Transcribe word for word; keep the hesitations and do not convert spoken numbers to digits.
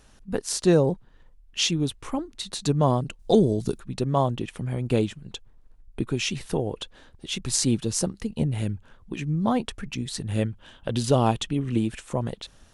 But still, she was prompted to demand all that could be demanded from her engagement, because she thought that she perceived a something in him which might produce in him a desire to be relieved from it.